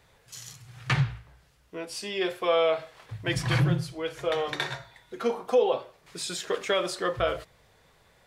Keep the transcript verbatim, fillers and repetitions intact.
Let's see if uh, it makes a difference with um, the Coca-Cola. Let's just try the scrub pad.